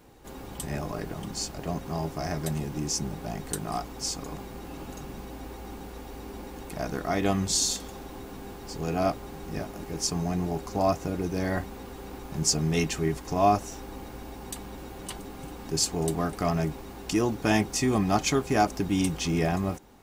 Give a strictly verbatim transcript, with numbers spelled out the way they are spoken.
Mail items. I don't know if I have any of these in the bank or not, so gather items. It's lit up. Yeah, I got some windwool cloth out of there and some mage weave cloth. This will work on a guild bank too. I'm not sure if you have to be G M of